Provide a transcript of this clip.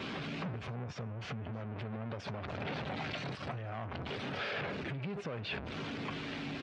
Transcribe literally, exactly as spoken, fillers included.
Wir fahren das dann hoffentlich mal mit, wenn man das macht. Naja, wie geht's euch?